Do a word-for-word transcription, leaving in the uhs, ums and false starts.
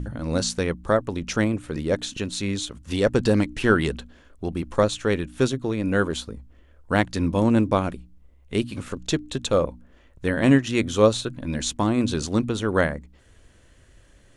unless they have properly trained for the exigencies of the epidemic period, will be prostrated physically and nervously, racked in bone and body, aching from tip to toe, their energy exhausted and their spines as limp as a rag.